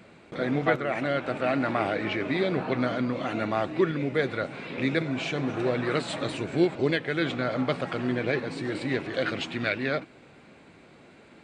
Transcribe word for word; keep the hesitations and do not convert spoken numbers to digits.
المبادرة احنا تفاعلنا معها ايجابيا وقلنا انه احنا مع كل مبادرة للم الشمل ولرص الصفوف. هناك لجنة انبثقت من الهيئة السياسية في اخر اجتماع لها